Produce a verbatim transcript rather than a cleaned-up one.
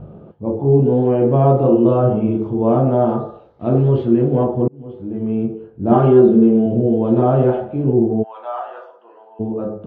वकूनू इबादल्लाहि इख्वाना अल मुस्लिम वकुल मुस्लिमी ला यज़लिमुहु वला यहकिरुहु वला यख्तुलुहु